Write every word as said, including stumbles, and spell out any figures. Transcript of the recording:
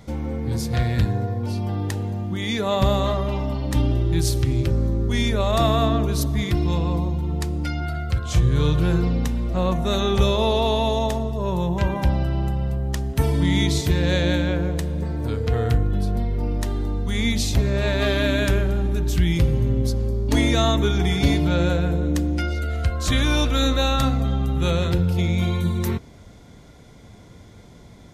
His hands, we are His feet, we are His people, the children of the Lord. We share the hurt, we share the dreams, we are believers, children of the King.